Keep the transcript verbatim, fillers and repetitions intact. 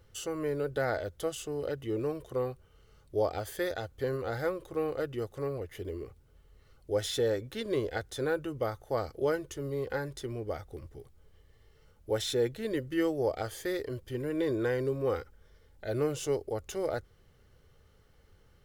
Some no da ɛtɔ so aduonu nkron wɔ afe apem ahankron aduokron wɔtwe mu. Wɔhyɛ Guinea atenadu baako a wantumi ante mu baako mpo. Wɔhyɛ Guinea bio wɔ afe mpinu ne nnan no mu a ɛno nso wɔto